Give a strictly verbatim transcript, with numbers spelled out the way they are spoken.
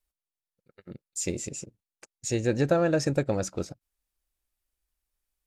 Sí, sí, sí. Sí, yo, yo también lo siento como excusa.